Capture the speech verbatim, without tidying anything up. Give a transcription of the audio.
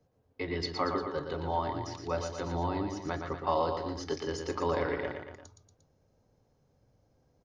It is part of the Des Moines, West Des Moines Metropolitan Statistical Area.